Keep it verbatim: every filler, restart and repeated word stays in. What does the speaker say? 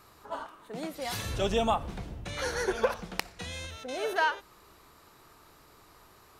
什么意思呀？交接嘛。什么意思啊？